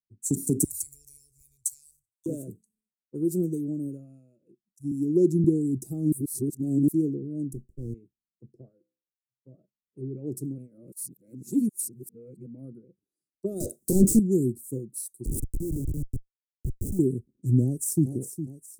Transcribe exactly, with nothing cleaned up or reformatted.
To, to, to yeah, originally they wanted uh, the legendary Italian Field Loren to play the part, but it would ultimately uh, get Margaret. But don't you worry, folks, because here in that sequence.